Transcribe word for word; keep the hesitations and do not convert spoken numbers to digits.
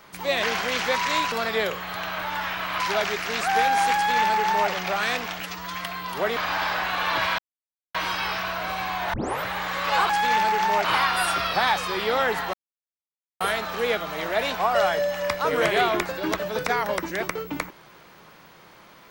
Spin. three fifty. What do you want to do? Would you like your three spins? sixteen hundred more than Brian. What do you... sixteen hundred more. Pass. Pass. They're yours, Brian. Three of them. Are you ready? All right. I'm Here ready. We go. Still looking for the Tahoe trip.